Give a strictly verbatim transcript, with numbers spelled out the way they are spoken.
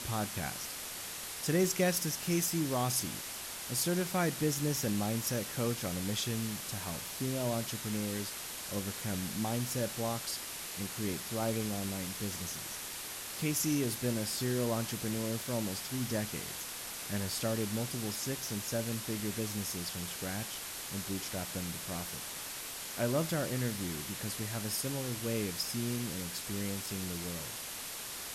podcast. Today's guest is Casey Rossi, a certified business and mindset coach on a mission to help female entrepreneurs overcome mindset blocks and create thriving online businesses. Casey has been a serial entrepreneur for almost three decades and has started multiple six- and seven-figure businesses from scratch and bootstrapped them to profit. I loved our interview because we have a similar way of seeing and experiencing the world.